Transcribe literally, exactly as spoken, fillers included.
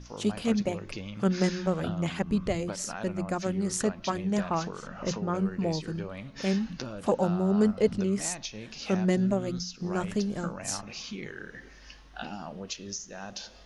She came back, game. remembering um, the happy days when the governess had won their hearts at Mount Morven, and, but, for a moment uh, at least, remembering nothing else. Around here, uh, which is that